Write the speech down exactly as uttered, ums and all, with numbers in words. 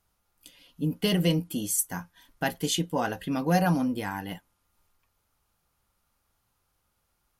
Interventista, partecipò alla prima guerra mondiale.